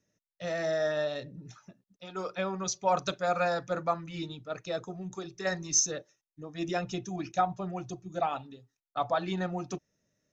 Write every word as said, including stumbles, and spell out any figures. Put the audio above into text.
è, è, lo, è uno sport per, per bambini, perché comunque il tennis, lo vedi anche tu, il campo è molto più grande, la pallina è molto più